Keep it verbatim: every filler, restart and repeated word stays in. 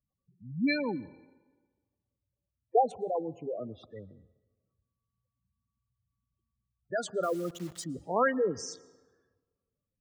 You. That's what I want you to understand. That's what I want you to harness.